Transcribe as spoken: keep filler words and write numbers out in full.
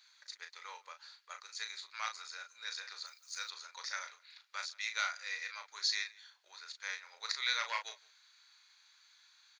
bedolobha baqinisekisa ukuthi makuze kunezenzo zenzo zenkohlakalo bazibika emaphoyiseni ukuze siphenywe ngokwehluleka kwabo